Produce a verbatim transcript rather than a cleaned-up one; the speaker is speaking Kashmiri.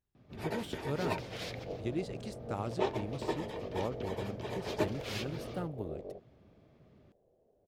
سُہ اوس حٲران ییٚلہ أسۍ أکس تازٕ ٹیمس سۭتۍ فٹ بال ٹورنامنٹ کس سیمی فاینلس تام وٲتۍ۔